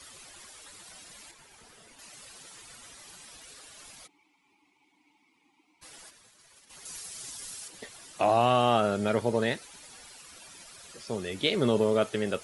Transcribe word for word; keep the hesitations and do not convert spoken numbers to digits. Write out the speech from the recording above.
あー、なるほどね。そうね、ゲームの動画って面だと